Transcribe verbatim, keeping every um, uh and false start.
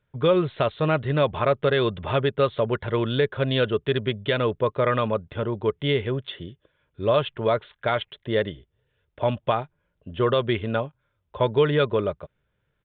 ମୋଗଲ ଶାସନାଧୀନ ଭାରତରେ ଉଦ୍ଭାବିତ ସବୁଠାରୁ ଉଲ୍ଲେଖନୀୟ ଜ୍ୟୋତିର୍ବିଜ୍ଞାନ ଉପକରଣ ମଧ୍ୟରୁ ଗୋଟିଏ ହେଉଛି ଲଷ୍ଟ ୱାକ୍ସ କାଷ୍ଟ ତିଆରି, ଫମ୍ପା, ଯୋଡ଼ବିହୀନ, ଖଗୋଳୀୟ ଗୋଲକ ।